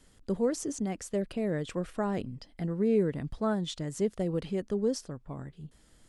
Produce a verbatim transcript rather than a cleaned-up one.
The horses next their carriage were frightened, and reared and plunged as if they would hit the Whistler party.